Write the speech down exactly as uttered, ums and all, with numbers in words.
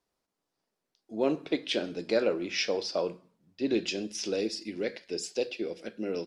One picture in the gallery shows how diligent slaves erect the statue of Admiral